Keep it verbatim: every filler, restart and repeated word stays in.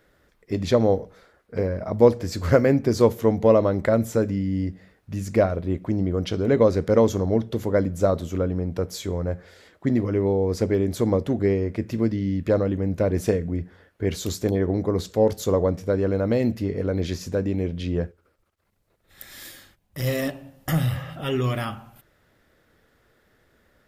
e diciamo eh, a volte sicuramente soffro un po' la mancanza di, di sgarri e quindi mi concedo delle cose, però sono molto focalizzato sull'alimentazione. Quindi volevo sapere, insomma, tu che, che tipo di piano alimentare segui per sostenere comunque lo sforzo, la quantità di allenamenti e la necessità di energie. Eh, allora,